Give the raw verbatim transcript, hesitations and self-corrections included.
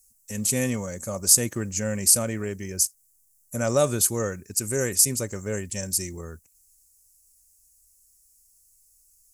in January called The Sacred Journey, Saudi Arabia's. And I love this word. It's a very, it seems like a very Gen Z word.